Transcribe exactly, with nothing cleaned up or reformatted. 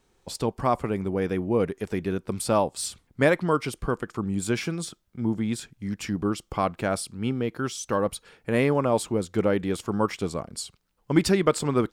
while still profiting the way they would if they did it themselves. Matic merch is perfect for musicians, movies, YouTubers, podcasts, meme makers, startups, and anyone else who has good ideas for merch designs. Let me tell you about some of the